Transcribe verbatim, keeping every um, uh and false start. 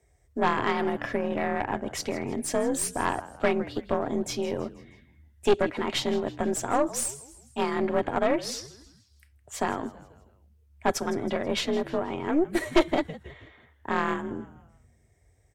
that I am a creator of experiences that bring people into deeper connection with themselves and with others. So that's one iteration of who I am. um,